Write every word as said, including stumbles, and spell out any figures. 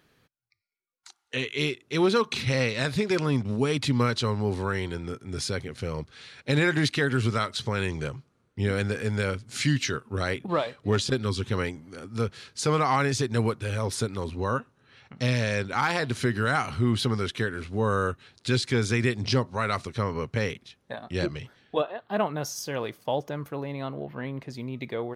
It, it it was okay. I think they leaned way too much on Wolverine in the in the second film, and introduced characters without explaining them. You know, in the in the future, right? Right. Where Sentinels are coming. The some of the audience didn't know what the hell Sentinels were, and I had to figure out who some of those characters were just because they didn't jump right off the comic book page. Yeah. You get me? Well, I don't necessarily fault them for leaning on Wolverine because you need to go where